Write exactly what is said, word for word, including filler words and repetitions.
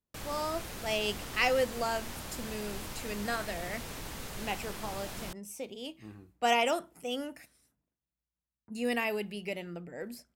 Well, like, I would love to move to another metropolitan city, Mhm. but I don't think you and I would be good in the burbs.